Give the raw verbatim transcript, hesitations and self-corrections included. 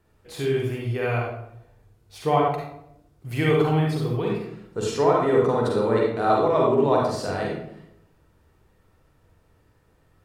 To the uh, Strike viewer comments of the week. The Strike viewer comments of the week. Uh, what I would like to say